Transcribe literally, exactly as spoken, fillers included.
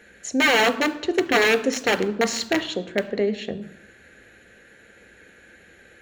Smile went to the door of the study with special trepidation.